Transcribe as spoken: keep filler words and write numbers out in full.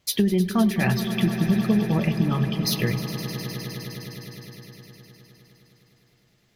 stood in contrast to political or economic history.